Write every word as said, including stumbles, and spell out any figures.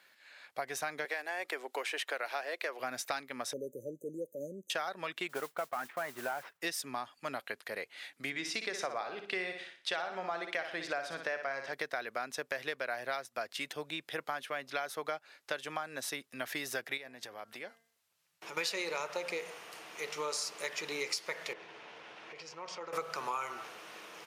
पाकिस्तान का कहना है कि वो कोशिश कर रहा है कि अफगानिस्तान के मसले के हल के लिए कायम चार मुल्की ग्रुप का पांचवा इजलास इस माह मुनक़िद करे। बीबीसी के सवाल के चार ममालिक के आखिरी इजलास में तय पाया था कि तालिबान से पहले बराह रास्त बातचीत होगी, फिर पांचवा इजलास होगा। तर्जुमान नफीस ज़करिया ने जवाब दिया, हमेशा ये रहा था कि it was actually expected, it is not sort of a command